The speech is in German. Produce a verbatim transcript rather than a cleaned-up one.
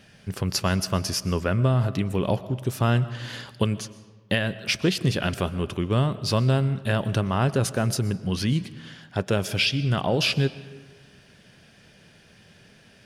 vom zweiundzwanzigsten November hat ihm wohl auch gut gefallen. Und er spricht nicht einfach nur drüber, sondern er untermalt das Ganze mit Musik, hat da verschiedene Ausschnitte